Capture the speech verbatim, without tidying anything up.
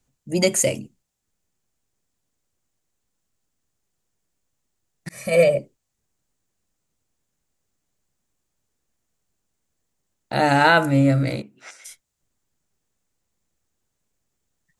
Vida que segue. É. Ah, amém, amém.